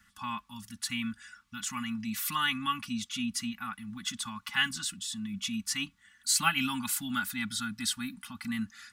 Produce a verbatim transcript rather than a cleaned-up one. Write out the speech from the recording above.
part of the team that's running the Flying Monkeys G T out in Wichita, Kansas, which is a new G T. Slightly longer format for the episode this week, clocking in